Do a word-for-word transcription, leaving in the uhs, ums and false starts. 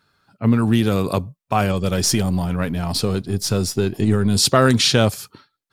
I'm going to read a, a bio that I see online right now. So it, it says that you're an aspiring chef